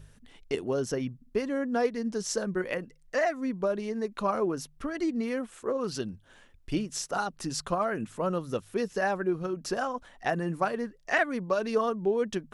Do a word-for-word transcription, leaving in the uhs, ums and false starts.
It was a bitter night in December, and everybody in the car was pretty near frozen. Pete stopped his car in front of the Fifth Avenue Hotel and invited everybody on board to